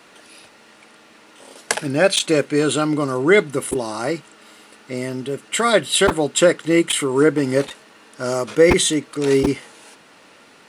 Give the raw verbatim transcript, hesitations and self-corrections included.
And that step is I'm going to rib the fly, and I've tried several techniques for ribbing it. Uh, basically,